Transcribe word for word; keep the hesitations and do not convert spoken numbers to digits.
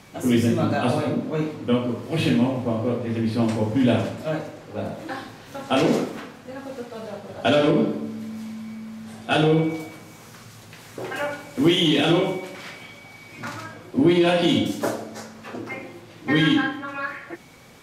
pour les informations. Oui. Donc, prochainement, on va encore des émissions encore plus larges. Oui. Voilà. Allô? Allô? Allô? Oui, allô? Oui, à qui? Oui.